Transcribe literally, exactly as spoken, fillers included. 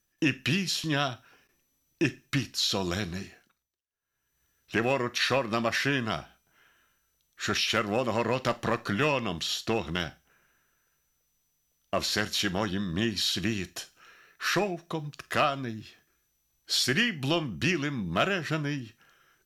і пісня, і піт солений. Ліворуч чорна машина, що з червоного рота прокльоном стогне. А в серці моїм мій світ, шовком тканий, сріблом білим мережаний,